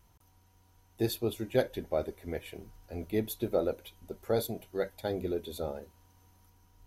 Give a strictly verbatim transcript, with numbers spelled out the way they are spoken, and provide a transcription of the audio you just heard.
This was rejected by the Commission, and Gibbs developed the present rectangular design.